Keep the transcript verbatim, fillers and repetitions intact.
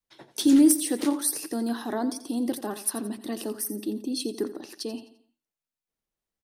Тиймээс шударга өрсөлдөөний хороонд тендерт оролцохоор материалаа өгсөн нь гэнэтийн шийдвэр болжээ.